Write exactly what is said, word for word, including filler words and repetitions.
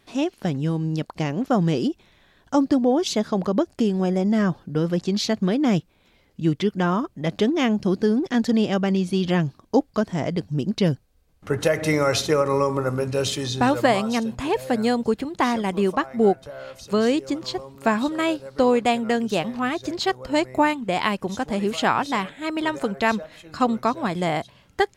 thép và nhôm nhập cảng vào Mỹ. Ông tuyên bố sẽ không có bất kỳ ngoại lệ nào đối với chính sách mới này, dù trước đó đã trấn an Thủ tướng Anthony Albanese rằng Úc có thể được miễn trừ. Bảo vệ ngành thép và nhôm của chúng ta là điều bắt buộc với chính sách, và hôm nay tôi đang đơn giản hóa chính sách thuế quan để ai cũng có thể hiểu rõ là hai mươi lăm phần trăm không có ngoại lệ. Tất